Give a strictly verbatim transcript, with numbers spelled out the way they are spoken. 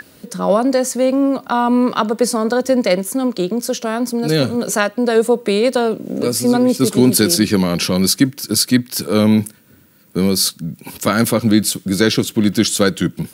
Wir trauern deswegen ähm, aber besondere Tendenzen, um gegenzusteuern, zumindest ja. von Seiten der ÖVP. Da Lassen Sie mich das grundsätzlich einmal anschauen. Es gibt, es gibt ähm, wenn man es vereinfachen will, gesellschaftspolitisch zwei Typen.